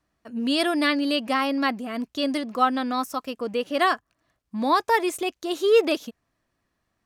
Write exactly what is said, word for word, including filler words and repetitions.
मेरो नानीले गायनमा ध्यान केन्द्रित गर्न नसकेको देखेर म त रिसले केही देखिनँ।